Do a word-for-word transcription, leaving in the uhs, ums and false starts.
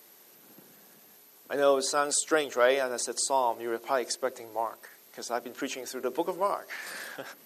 I know it sounds strange, right? And I said Psalm. You were probably expecting Mark, because I've been preaching through the book of Mark.